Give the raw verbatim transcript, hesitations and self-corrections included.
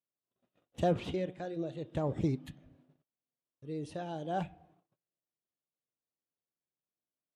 تفسير كلمة التوحيد، رسالة